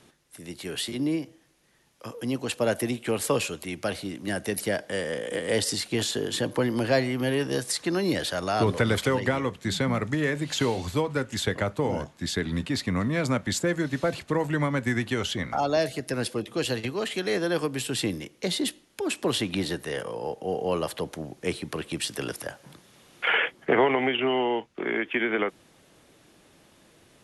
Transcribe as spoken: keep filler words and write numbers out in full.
τη δικαιοσύνη. Ο Νίκος παρατηρεί και ορθώς ότι υπάρχει μια τέτοια ε, αίσθηση και σε, σε πολύ μεγάλη μερίδα της κοινωνίας. Αλλά το άλλο, τελευταίο γκάλοπ της εμ αρ μπι έδειξε ογδόντα τοις εκατό ναι. της ελληνικής κοινωνίας να πιστεύει ότι υπάρχει πρόβλημα με τη δικαιοσύνη. Αλλά έρχεται ένας πολιτικός αρχηγός και λέει δεν έχω εμπιστοσύνη. Εσείς πώς προσεγγίζετε ο, ο, όλο αυτό που έχει προκύψει τελευταία? Εγώ νομίζω, κύριε Δελατή,